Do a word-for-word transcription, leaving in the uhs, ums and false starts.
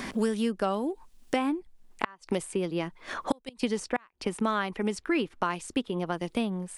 "Will you go, Ben?" asked Miss Celia, hoping to distract his mind from his grief by speaking of other things.